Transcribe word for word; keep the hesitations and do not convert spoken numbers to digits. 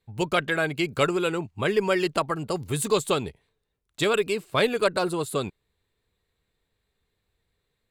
డబ్బు కట్టడానికి గడువులను మళ్లీ మళ్లీ తప్పడంతో విసుగొస్తోంది. చివరికి ఫైన్లు కట్టాల్సి వస్తోంది.